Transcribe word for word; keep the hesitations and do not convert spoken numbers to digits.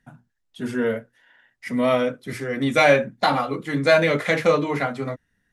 就是什么，就是你在大马路，就你在那个开车的路上就能。